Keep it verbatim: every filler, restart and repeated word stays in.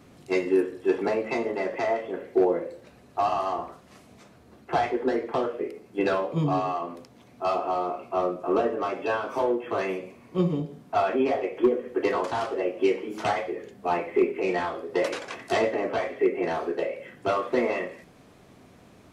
and just, just maintaining that passion for it. Uh, practice makes perfect, you know. Mm-hmm. um, uh, uh, a legend like John Coltrane, mm-hmm. uh, he had a gift, but then on top of that gift, he practiced like sixteen hours a day. I ain't saying practice sixteen hours a day, but I'm saying